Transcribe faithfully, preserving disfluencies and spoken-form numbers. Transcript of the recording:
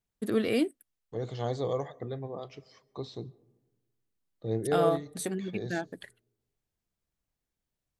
بتقول ايه؟ ولكن عشان عايز ابقى اروح اكلمها بقى نشوف القصة دي. طيب ايه اه، رأيك ده شيء مهم في جدا على اسم فكرة.